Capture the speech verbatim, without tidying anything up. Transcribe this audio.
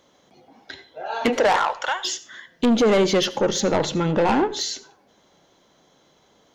Entre altres, ingereix escorça dels manglars?